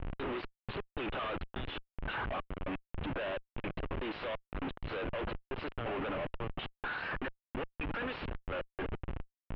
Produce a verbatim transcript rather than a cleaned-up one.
it was completely toxic. Um, that utility saw and said, okay, this is how we're going to approach. Now, what we finished